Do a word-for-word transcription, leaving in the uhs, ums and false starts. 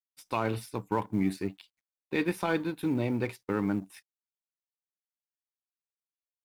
styles of rock music, they decided to name the experiment